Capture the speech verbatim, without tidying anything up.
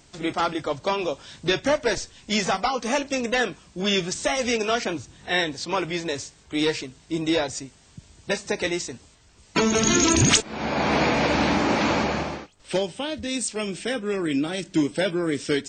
Republic of Congo. The purpose is about helping them with saving notions and small business creation in D R C. Let's take a listen. For five days from February ninth to February thirteenth,